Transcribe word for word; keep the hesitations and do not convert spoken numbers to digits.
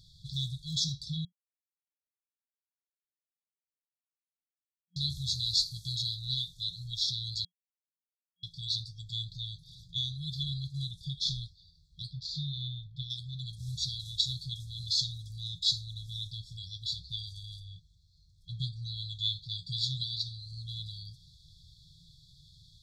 the ancient king offers this, but there's a lot that really shines and goes into the gameplay. Um, right here, I'm looking at a picture. I can see a guy holding a broomstick that's located right in the center of the map, so you know, that'll definitely obviously play a, uh, a big role in the gameplay, because you guys know